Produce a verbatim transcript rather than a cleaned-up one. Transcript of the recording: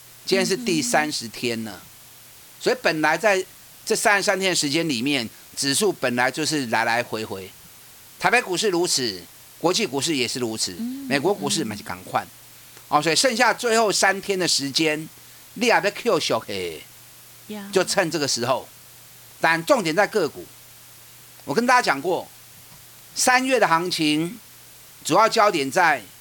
今天是第三十天了，所以本来在这三十三天的时间里面，指数本来就是来来回回，台北股市如此，国际股市也是如此，美国股市嘛是赶快，哦，所以剩下最后三天的时间，你也要 Q 小黑，就趁这个时候。但重点在个股，我跟大家讲过，三月的行情主要焦点在